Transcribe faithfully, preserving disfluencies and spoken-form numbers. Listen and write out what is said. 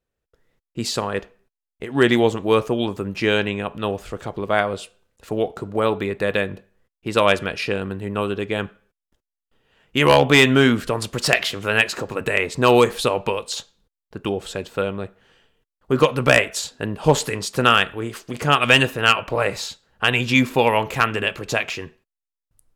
He sighed. It really wasn't worth all of them journeying up north for a couple of hours, for what could well be a dead end. His eyes met Sherman, who nodded again. You're all being moved onto protection for the next couple of days, no ifs or buts, the dwarf said firmly. We've got debates and hustings tonight. We we can't have anything out of place. I need you four on candidate protection.